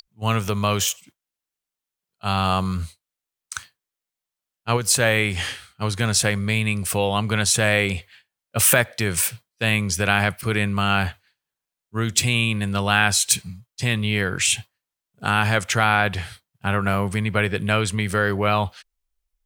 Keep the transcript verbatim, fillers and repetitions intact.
one of the most, um, I would say, I was going to say meaningful. I'm going to say effective things that I have put in my routine in the last ten years. I have tried, I don't know if anybody that knows me very well,